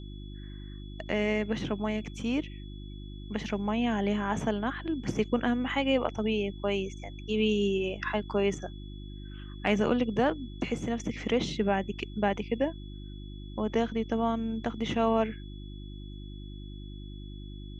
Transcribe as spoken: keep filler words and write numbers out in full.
أه بشرب مية كتير. بشرب مية عليها عسل نحل، بس يكون اهم حاجة يبقى طبيعي كويس، يعني تجيبي حاجة كويسة. عايزة اقولك ده بتحسي نفسك فريش بعد ك... بعد كده. وتاخدي طبعا تاخدي شاور.